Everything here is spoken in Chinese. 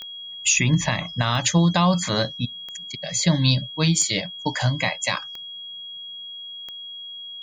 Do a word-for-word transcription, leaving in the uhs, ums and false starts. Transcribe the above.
荀采拿出刀子，以自己的性命威胁不肯改嫁。